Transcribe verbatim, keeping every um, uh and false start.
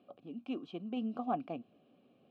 những cựu chiến binh có hoàn cảnh